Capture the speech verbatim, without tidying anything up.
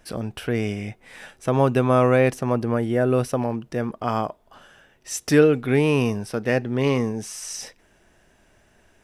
on tray. Some of them are red, some of them are yellow, some of them are still green. So that means